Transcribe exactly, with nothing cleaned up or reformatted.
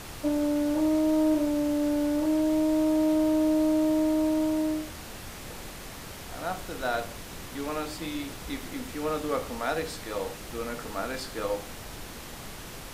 And after that, you want to see, if, if you want to do a chromatic scale, doing a chromatic scale,